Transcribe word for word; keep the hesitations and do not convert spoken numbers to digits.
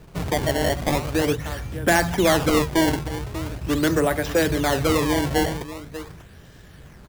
already back to Isaiah four. Remember, like I said in Isaiah one,